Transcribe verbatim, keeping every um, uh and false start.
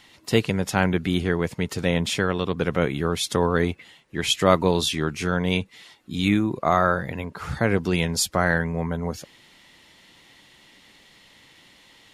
taking the time to be here with me today and share a little bit about your story, your struggles, your journey. You are an incredibly inspiring woman with